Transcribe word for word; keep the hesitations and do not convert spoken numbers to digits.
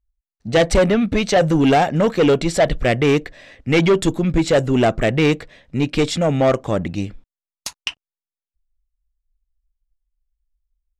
Jatend mpich adhula nokelo tisat pradek ne jotuk mpich adhula pradek nikech nomor kodgi.